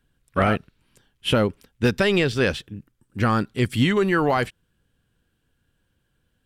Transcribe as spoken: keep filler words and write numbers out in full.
right? right? So the thing is this, John, if you and your wife